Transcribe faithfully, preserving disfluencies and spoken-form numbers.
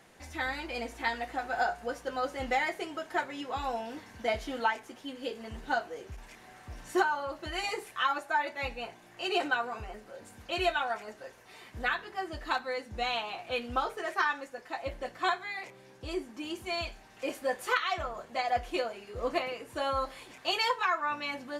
It's turned and it's time to cover up. What's the most embarrassing book cover you own that you like to keep hidden in the public? So for this, I was started thinking any of my romance books. Any of my romance books. Not because the cover is bad, and most of the time it's the co if the cover is decent, it's the title that'll kill you, okay? So any of my romance books